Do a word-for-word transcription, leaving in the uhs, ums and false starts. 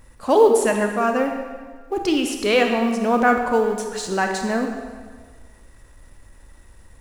Cold, said her father. What do ye stay-at-homes know about colds, I should like to know?